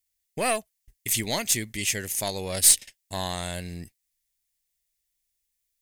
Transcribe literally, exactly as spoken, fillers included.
Well, if you want to, be sure to follow us on